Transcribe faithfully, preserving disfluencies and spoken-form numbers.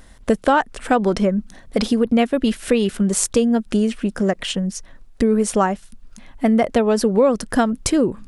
The thought troubled him that he would never be free from the sting of these recollections through his life, and that there was a world to come too.